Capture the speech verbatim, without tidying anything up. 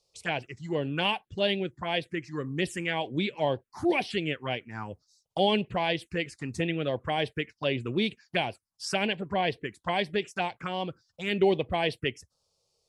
Guys, if you are not playing with Prize Picks, you are missing out. We are crushing it right now on Prize Picks, continuing with our Prize Picks plays of the week. Guys, sign up for Prize Picks, prize picks dot com and or the Prize Picks